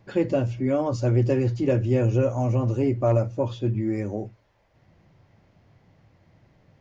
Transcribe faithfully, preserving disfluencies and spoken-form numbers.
La secrète influence avait averti la Vierge engendrée par la force du héros.